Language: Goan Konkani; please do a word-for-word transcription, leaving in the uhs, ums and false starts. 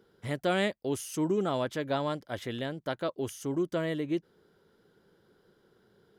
हें तळें ओस्सुडू नांवाच्या गांवांत आशिल्ल्यान ताका ओस्सुडू तळें लेगीत